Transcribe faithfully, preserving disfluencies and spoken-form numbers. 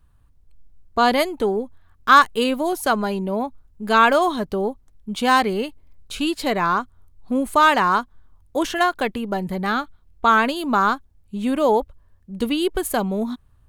પરંતુ, આ એવો સમયનો, ગાળો હતો, જ્યારે, છીછરા, હૂંફાળા, ઉષ્ણકટિબંધના, પાણીમાં, યુરોપ, દ્વીપસમૂહ.